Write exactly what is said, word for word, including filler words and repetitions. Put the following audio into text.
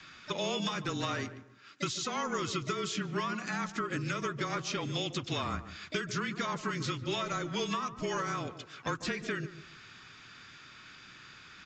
all my delight. The sorrows of those who run after another god shall multiply. Their drink offerings of blood I will not pour out, or take their...